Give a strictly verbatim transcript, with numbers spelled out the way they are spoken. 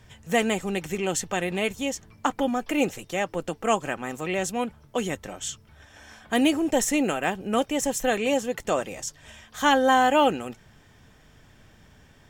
δεν έχουν εκδηλώσει παρενέργειες, απομακρύνθηκε από το πρόγραμμα εμβολιασμών ο γιατρός. Ανοίγουν τα σύνορα Νότιας Αυστραλίας-Βικτόριας. Χαλαρώνουν